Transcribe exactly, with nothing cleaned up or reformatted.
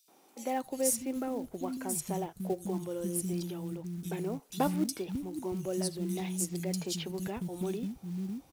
ddala ku beesimbawo ku bwa kansala ku ggombolola ez'enjawulo. Bano bavudde mu ggombolola zonna ezigatta ekibuga omuli